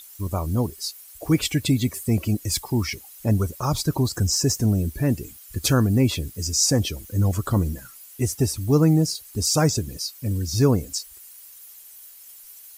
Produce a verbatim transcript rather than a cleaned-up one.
without notice. Quick strategic thinking is crucial, and with obstacles consistently impending, determination is essential in overcoming them. It's this willingness, decisiveness, and resilience